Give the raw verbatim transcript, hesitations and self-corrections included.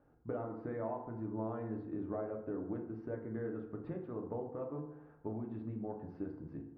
But I would say offensive line is, is right up there with the secondary. There's potential of both of them, but we just need more consistency.